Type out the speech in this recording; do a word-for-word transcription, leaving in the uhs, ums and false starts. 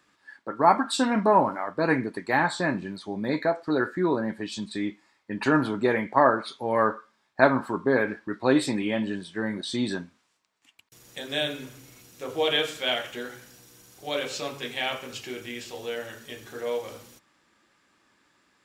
But Robertson and Bowen are betting that the gas engines will make up for their fuel inefficiency in terms of getting parts or, heaven forbid, replacing the engines during the season. And then the what-if factor. What if something happens to a diesel there in Cordova?